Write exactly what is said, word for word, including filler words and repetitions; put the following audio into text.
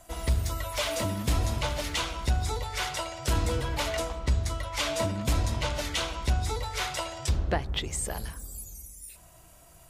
Battery साला।